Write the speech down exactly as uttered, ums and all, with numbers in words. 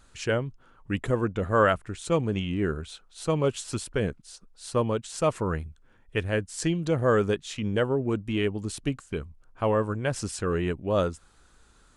Shem recovered to her after so many years, so much suspense, so much suffering. It had seemed to her that she never would be able to speak them, however necessary it was.